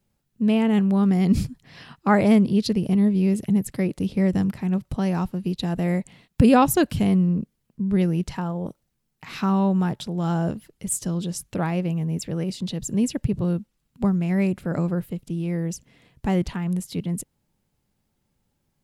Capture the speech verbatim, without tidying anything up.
man and woman are in each of the interviews, and it's great to hear them kind of play off of each other. But you also can really tell how much love is still just thriving in these relationships. And these are people who were married for over fifty years by the time the students